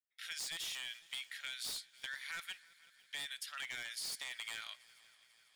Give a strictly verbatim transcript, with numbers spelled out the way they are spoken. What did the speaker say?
position because there haven't been a ton of guys standing out.